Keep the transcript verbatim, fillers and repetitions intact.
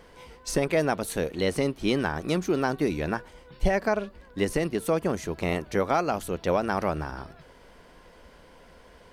생계 나버스 레센티 나 임수 난되여나 태가르 레센티 소용 슈켄 저가라서 저와 나로나